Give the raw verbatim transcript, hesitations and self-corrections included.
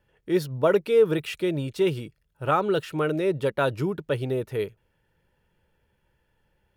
इस बड़ के वृक्ष के नीचे ही, राम लक्ष्मण ने, जटाजूट पहिने थे